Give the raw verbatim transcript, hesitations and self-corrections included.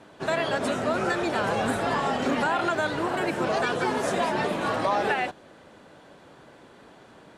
La Gioconda a Milano, rubarla dal Louvre e riportarla in museo.